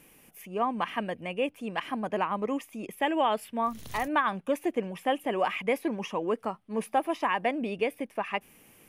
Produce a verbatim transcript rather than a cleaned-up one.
صيام محمد نجاتي، محمد العمروسي، سلوى عثمان. أما عن قصة المسلسل وأحداثه المشوقة، مصطفى شعبان بيجسد في حكي